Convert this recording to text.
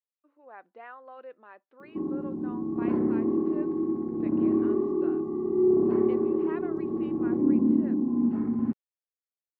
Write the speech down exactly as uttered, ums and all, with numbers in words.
who have downloaded my three little known bite-sized tips to get unstuck. If you haven't received my free tips,